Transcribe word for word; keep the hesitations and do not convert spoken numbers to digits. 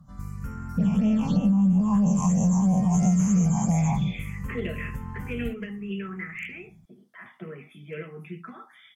Allora, appena un bambino nasce, il parto è fisiologico,